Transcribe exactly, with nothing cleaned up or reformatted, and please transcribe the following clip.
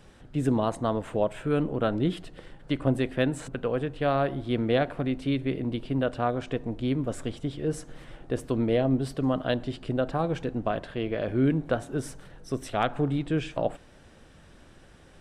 diese Maßnahme fortführen oder nicht. Die Konsequenz bedeutet ja, je mehr Qualität wir in die Kindertagesstätten geben, was richtig ist, desto mehr müsste man eigentlich Kindertagesstättenbeiträge erhöhen. Das ist sozialpolitisch auch